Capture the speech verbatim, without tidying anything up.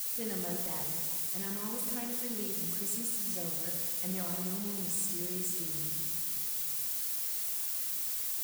Cinema, Daddy, and I'm always kind of relieved when Christmas is over and there are no more mysterious demons.